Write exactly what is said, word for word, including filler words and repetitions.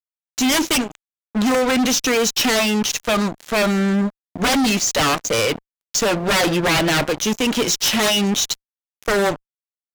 do you think your industry has changed from from when you started to where you are now, but do you think it's changed for